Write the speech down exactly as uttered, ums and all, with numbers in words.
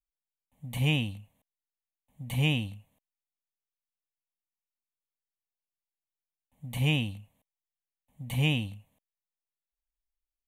धी धी धी धी